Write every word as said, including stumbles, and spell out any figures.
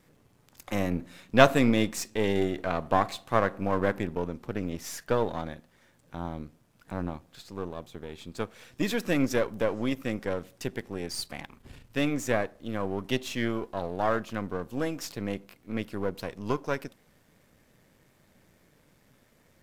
And nothing makes a uh, boxed product more reputable than putting a skull on it. Um, I don't know, just a little observation. So these are things that, that we think of typically as spam. Things that, you know, will get you a large number of links to make, make your website look like it.